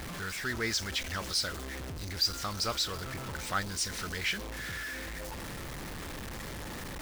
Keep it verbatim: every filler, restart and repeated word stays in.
There are three ways in which you can help us out. You can give us a thumbs up so other people can find this information.